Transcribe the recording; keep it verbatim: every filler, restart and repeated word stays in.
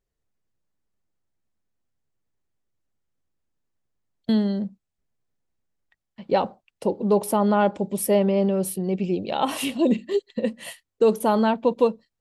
Hmm. Ya to- doksanlar popu sevmeyen ölsün, ne bileyim ya. Yani doksanlar popu.